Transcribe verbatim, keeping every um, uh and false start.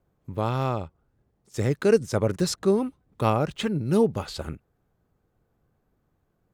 واہ! ژےٚ ہے کٔرتھ زبردست کٲم۔ کار چھےٚ نٔو باسان!